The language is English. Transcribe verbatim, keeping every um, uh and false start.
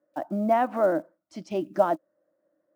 uh, never to take God